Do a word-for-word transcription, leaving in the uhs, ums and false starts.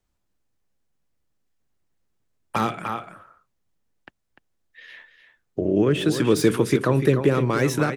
A, a... Poxa, se você for ficar um tempinho a mais, dá